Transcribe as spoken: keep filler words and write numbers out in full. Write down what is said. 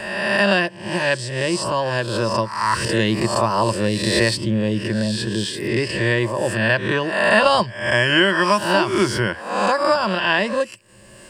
Meestal hebben ze dan acht weken, twaalf weken, zestien weken mensen dus dit gegeven of een neppil. En dan? En Jurgen, wat vonden ze? Daar kwamen eigenlijk